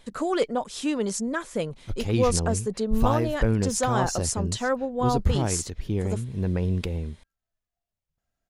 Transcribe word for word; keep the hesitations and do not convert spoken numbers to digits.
To call it not human is nothing. It was as the demoniac desire of some terrible wild beast. Was a prize appearing in the main game.